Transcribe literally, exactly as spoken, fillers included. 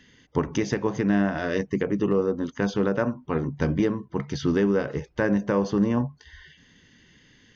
¿Por qué se acogen a, a este capítulo en el caso de LATAM? Por, también porque su deuda está en Estados Unidos.